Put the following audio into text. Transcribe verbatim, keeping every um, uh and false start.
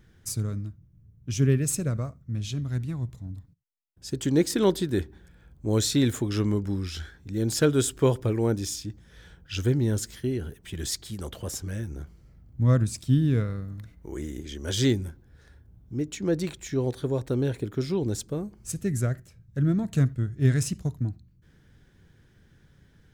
Solon. Je l'ai laissé là-bas, mais j'aimerais bien reprendre. C'est une excellente idée. Moi aussi, il faut que je me bouge. Il y a une salle de sport pas loin d'ici. Je vais m'y inscrire, et puis le ski dans trois semaines. Moi, le ski... Euh... Oui, j'imagine. Mais tu m'as dit que tu rentrais voir ta mère quelques jours, n'est-ce pas ? C'est exact. Elle me manque un peu, et réciproquement.